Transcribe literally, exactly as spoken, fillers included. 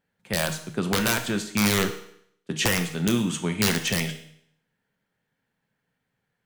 cast, because we're not just here to change the news, we're here to change